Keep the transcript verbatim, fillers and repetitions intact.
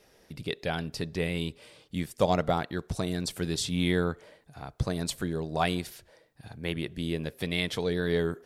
to get done today. You've thought about your plans for this year, uh, plans for your life. Uh, maybe it be in the financial area